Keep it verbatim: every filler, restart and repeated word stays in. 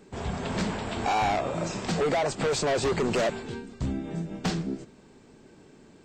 Uh, we got as personal as you can get.